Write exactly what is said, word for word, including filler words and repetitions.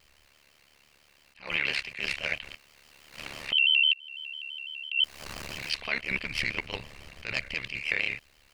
How realistic is that? It is quite inconceivable that activity A